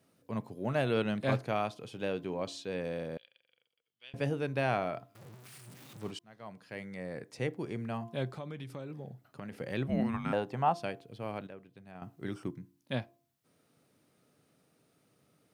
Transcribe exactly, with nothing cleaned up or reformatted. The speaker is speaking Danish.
under corona lavede du en ja. podcast, og så lavede du også, øh, hvad, hvad hed den der, hvor du snakker omkring øh, tabuemner? Ja, comedy for alvor. Comedy for alvor, mm. lavede, det er meget sejt, og så har du lavet den her Ølklubben. Ja.